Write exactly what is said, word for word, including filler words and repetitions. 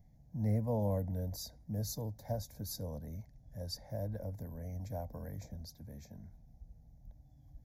Naval Ordnance Missile Test Facility as head of the Range Operations Division.